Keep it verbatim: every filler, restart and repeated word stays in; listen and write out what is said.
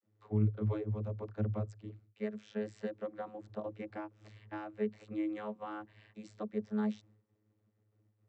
Król wojewoda podkarpacki. Pierwszy z programów to opieka wytchnieniowa i sto piętnaście